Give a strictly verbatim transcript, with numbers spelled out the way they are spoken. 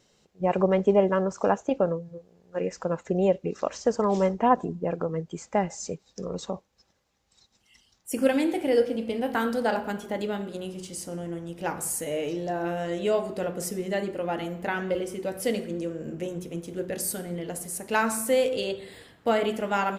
Gli argomenti dell'anno scolastico non, non riescono a finirli, forse sono aumentati gli argomenti stessi, non lo so. Sicuramente credo che dipenda tanto dalla quantità di bambini che ci sono in ogni classe. Il- io ho avuto la possibilità di provare entrambe le situazioni, quindi un venti ventidue persone nella stessa classe e poi ritrovarmi